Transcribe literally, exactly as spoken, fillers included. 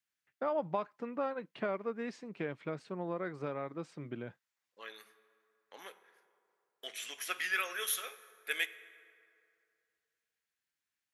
Ya, ama baktığında, hani, kârda değilsin ki enflasyon olarak zarardasın bile. Aynen. Ama otuz dokuza bir lira alıyorsa demek